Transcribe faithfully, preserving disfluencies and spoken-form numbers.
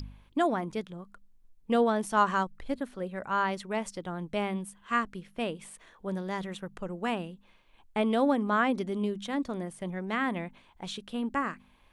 No one did look. No one saw how pitifully her eyes rested on Ben's happy face when the letters were put away, and no one minded the new gentleness in her manner as she came back.